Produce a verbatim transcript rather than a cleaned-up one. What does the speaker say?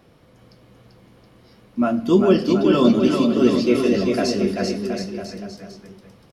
Mantuvo el título honorífico de jefe del Castle.